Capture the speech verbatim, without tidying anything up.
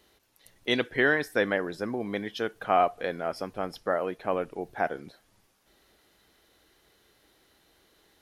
In appearance they may resemble miniature carp and are sometimes brightly coloured or patterned.